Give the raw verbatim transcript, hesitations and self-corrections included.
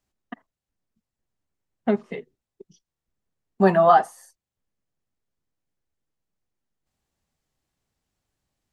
Ok. Bueno, vas.